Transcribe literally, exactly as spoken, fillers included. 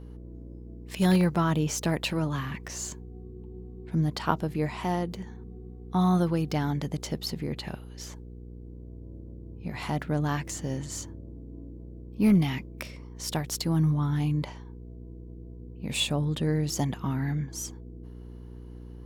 Feel your body start to relax from the top of your head all the way down to the tips of your toes. Your head relaxes. Your neck starts to unwind. Your shoulders and arms.